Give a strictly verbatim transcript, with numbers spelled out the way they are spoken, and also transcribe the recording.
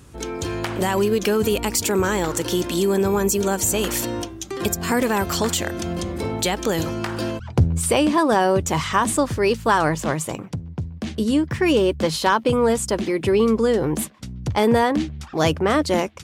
That we would go the extra mile to keep you and the ones you love safe. It's part of our culture. JetBlue. Say hello to hassle-free flower sourcing. You create the shopping list of your dream blooms, and then, like magic,